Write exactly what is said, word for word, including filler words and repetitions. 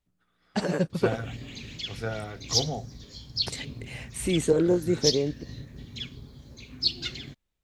O sea, o sea, ¿cómo? Sí, son los diferentes.